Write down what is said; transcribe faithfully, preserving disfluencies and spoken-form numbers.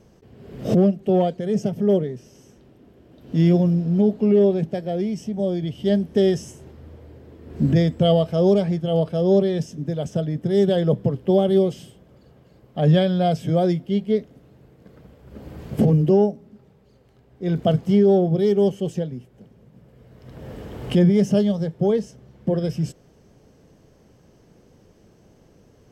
junto a Teresa Flores y un núcleo destacadísimo de dirigentes de trabajadoras y trabajadores de la salitrera y los portuarios allá en la ciudad de Iquique, fundó el Partido Obrero Socialista, que diez años después, por decisión